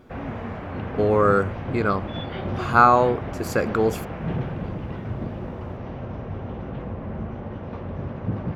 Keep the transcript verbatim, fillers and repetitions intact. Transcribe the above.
or, you know, how to set goals